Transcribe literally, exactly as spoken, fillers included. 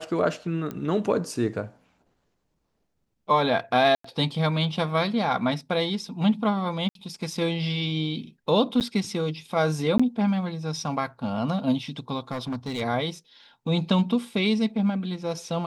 que eu acho que n- não pode ser, cara. Olha, é, tu tem que realmente avaliar, mas para isso, muito provavelmente tu esqueceu de, ou tu esqueceu de fazer uma impermeabilização bacana antes de tu colocar os materiais, ou então tu fez a impermeabilização,